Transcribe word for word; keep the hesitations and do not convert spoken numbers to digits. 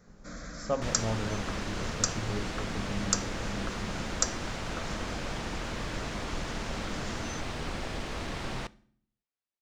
Some have more than one copy, especially those who are taking more